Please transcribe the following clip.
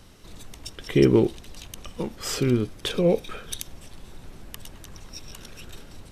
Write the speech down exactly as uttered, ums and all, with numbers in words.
the cable up through the top.